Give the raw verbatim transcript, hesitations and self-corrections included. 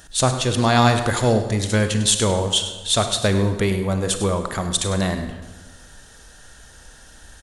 Such as my eyes behold these virgin stores, such they will be when this world comes to an end.